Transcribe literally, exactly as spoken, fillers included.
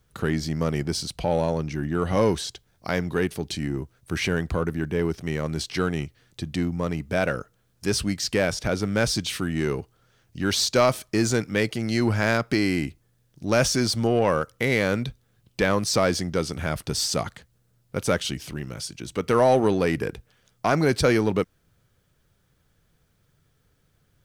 Crazy Money. This is Paul Ollinger, your host. I am grateful to you for sharing part of your day with me on this journey to do money better. This week's guest has a message for you. Your stuff isn't making you happy. Less is more, and downsizing doesn't have to suck. That's actually three messages, but they're all related. I'm going to tell you a little bit